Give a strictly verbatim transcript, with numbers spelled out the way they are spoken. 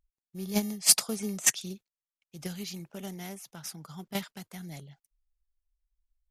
Milen Stroszynski est d'origine polonaise par son grand-père paternel.